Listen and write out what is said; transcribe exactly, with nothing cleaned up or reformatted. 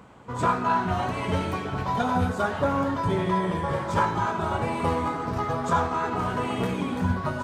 Chop my money, cause I don't care. Chop my money, chop my money.